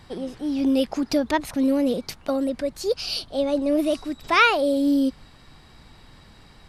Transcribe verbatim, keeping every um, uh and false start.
Ils, ils n'écoutent pas parce que nous on est, on est petits et ben, ils ne nous écoutent pas et